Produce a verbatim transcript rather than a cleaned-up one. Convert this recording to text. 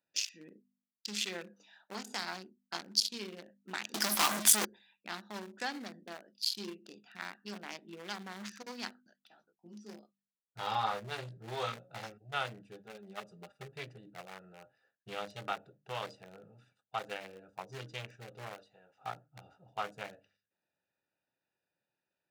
是，就是我想，嗯，去买一个房子，然后专门的去给它用来流浪猫收养的这样的工作。啊，那如果嗯，那你觉得你要怎么分配这一百万呢？你要先把多多少钱花在房子的建设，多少钱花呃花在